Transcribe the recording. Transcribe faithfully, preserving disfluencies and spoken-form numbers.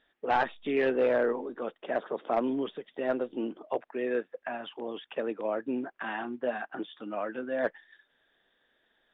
Last year there we got Castlefan was extended and upgraded, as was Kelly Garden and uh, and Stonarda there.